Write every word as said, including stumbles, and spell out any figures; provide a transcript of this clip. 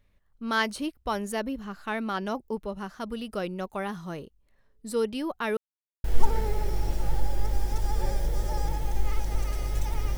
মাঝীক পঞ্জাবী ভাষাৰ মানক উপভাষা বুলি গণ্য কৰা হয়, যদিও আৰু